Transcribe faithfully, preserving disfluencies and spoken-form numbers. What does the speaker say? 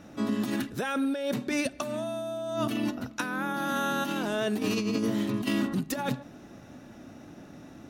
That may be all I need.